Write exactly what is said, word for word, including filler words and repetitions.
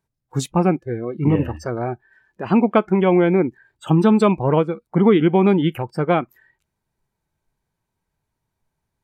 구십 퍼센트예요. 임금 네. 격차가. 근데 한국 같은 경우에는 점점점 벌어져, 그리고 일본은 이 격차가